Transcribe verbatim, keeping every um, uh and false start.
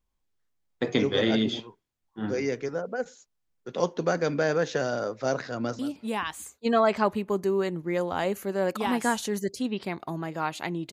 تاكل شوجر بعيش. اكل مم. ملوخيه كده بس. بتحط بقى جنبها يا باشا فرخه مثلا. Yes. You know, like how people do in real life where they're like, oh my Yes. gosh, there's a T V camera. Oh my gosh, I need